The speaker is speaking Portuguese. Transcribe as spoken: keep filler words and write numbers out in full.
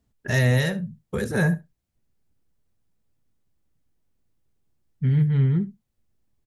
É, pois é. Uhum.